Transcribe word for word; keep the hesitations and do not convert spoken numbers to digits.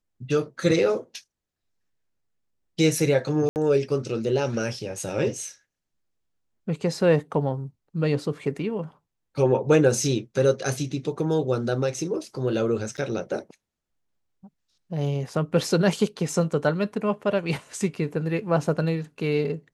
Yo creo que sería como el control de la magia, ¿sabes? Es que eso es como medio subjetivo. Como, bueno, sí, pero así tipo como Wanda Maximoff, como la Bruja Escarlata. Eh, son personajes que son totalmente nuevos para mí, así que tendré, vas a tener que